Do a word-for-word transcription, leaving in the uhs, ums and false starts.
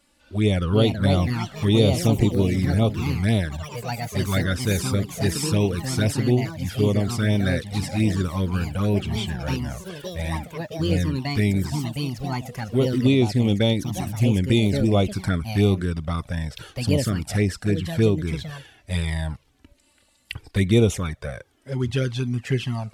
we at a rate now where, yeah, some people are eating healthy, but man, it's like I said, so, it's so accessible, you feel what I'm saying, that it's easy to overindulge in shit right now. And we as human beings, we like to kind of feel we as human beings, human beings, we like to kind of feel good about things. So when something tastes good, you feel good. And they get us like that. And we judge the nutrition on